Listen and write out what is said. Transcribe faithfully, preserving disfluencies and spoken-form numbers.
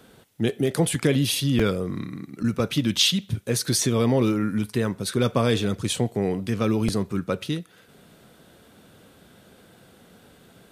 Mais, mais quand tu qualifies euh, le papier de cheap, est-ce que c'est vraiment le, le terme? Parce que là, pareil, j'ai l'impression qu'on dévalorise un peu le papier.